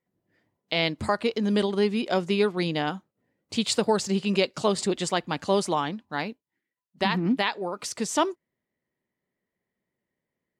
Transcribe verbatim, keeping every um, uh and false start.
and park it in the middle of the, of the arena, teach the horse that he can get close to it, just like my clothesline, right? That, mm-hmm. that works. Cause some